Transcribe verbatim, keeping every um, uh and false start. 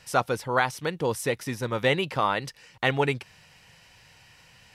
suffers harassment or sexism of any kind and would